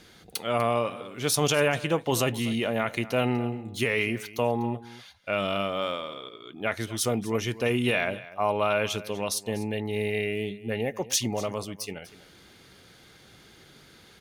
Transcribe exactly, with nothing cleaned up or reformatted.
Uh, že samozřejmě nějaký to pozadí a nějaký ten děj v tom uh, nějakým způsobem důležitý je, ale že to vlastně není, není jako přímo navazující na